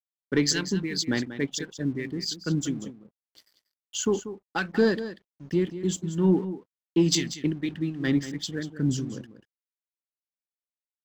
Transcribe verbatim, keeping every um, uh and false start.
For example, there's manufacturer and there is consumer. So agar there is no agent in between manufacturer and consumer,